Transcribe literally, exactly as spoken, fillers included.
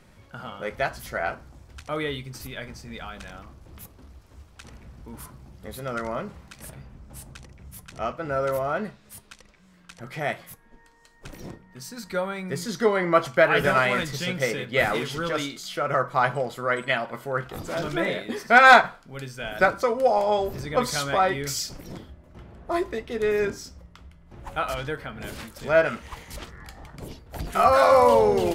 Uh-huh. Like, that's a trap. Oh, yeah, you can see, I can see the eye now. Oof. There's another one. Okay. Up another one. Okay. This is going... This is going much better I than I anticipated. It, yeah, we should really... just shut our pie holes right now before it gets out of hand. Ah! What is that? That's a wall is it gonna of come spikes. At you? I think it is. Uh-oh, they're coming after you too. Let him. Oh!